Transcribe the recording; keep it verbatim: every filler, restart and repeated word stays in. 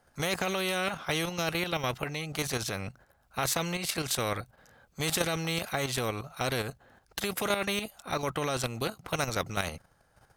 मेघालया हायुंआरि लामाफोरनि गेजेरजों आसामनि सिलचर, मिजोरामनि आइजल आरो त्रिपुरानि आगरतलाजोंबो फोनांजाबनाय।